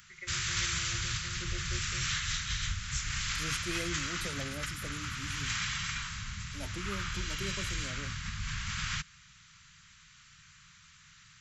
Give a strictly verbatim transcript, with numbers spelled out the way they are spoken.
que no me llama la atención que te guste. Pues es que hay muchas, la verdad sí está bien difícil. La tuya, tú, la tuya ¿cuál sería? A ver.